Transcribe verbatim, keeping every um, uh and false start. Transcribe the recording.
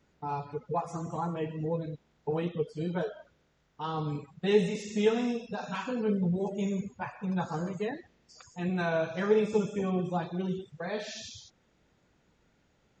uh, for quite some time, maybe more than a week or two, but um, there's this feeling that happens when you walk in back in the home again, and uh, everything sort of feels like really fresh.